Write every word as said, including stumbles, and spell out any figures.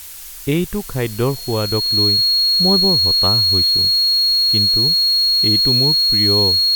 এইটো খাদ্যৰ সোৱাদক লৈ মই বৰ হতাশ হৈছোঁ কিন্তু এইটো মোৰ প্ৰিয়।